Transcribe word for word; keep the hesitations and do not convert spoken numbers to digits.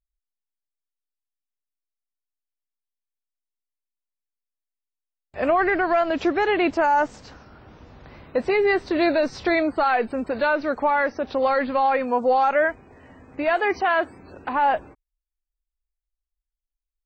In order to run the turbidity test, it's easiest to do the stream side since it does require such a large volume of water. The other test ha